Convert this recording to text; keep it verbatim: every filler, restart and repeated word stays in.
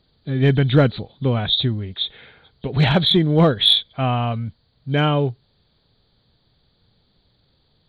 They've been dreadful the last two weeks. But we have seen worse. Um, now,